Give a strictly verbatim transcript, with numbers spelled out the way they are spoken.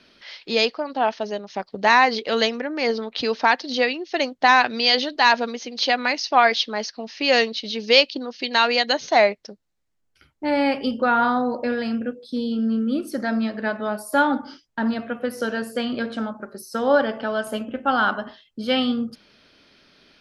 E aí, quando eu tava fazendo faculdade, eu lembro mesmo que o fato de eu enfrentar me ajudava, eu me sentia mais forte, mais confiante, de ver que no final ia dar certo. É igual, eu lembro que no início da minha graduação, a minha professora, sem, eu tinha uma professora que ela sempre falava, gente,